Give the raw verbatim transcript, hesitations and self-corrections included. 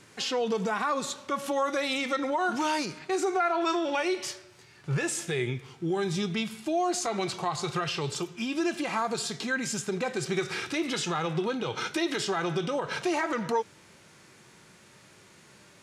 threshold of the house before they even work. Right. Isn't that a little late? This thing warns you before someone's crossed the threshold. So even if you have a security system, get this, because they've just rattled the window, they've just rattled the door, they haven't broken